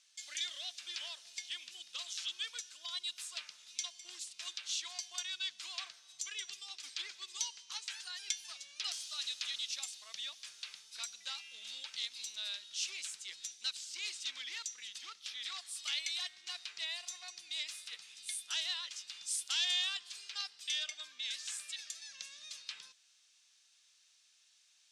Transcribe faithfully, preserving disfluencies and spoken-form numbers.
Природный вор, ему должны мы кланяться, но пусть он чопорен и горд, бревном бревном останется. Настанет день и час пробьет, когда уму и э, чести на всей земле придет черед стоять на первом месте. Стоять, стоять на первом месте.